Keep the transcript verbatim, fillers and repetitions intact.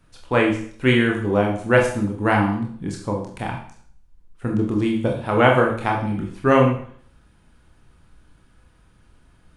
To place three of the legs resting on the ground is called cat, from the belief that however a cat may be thrown,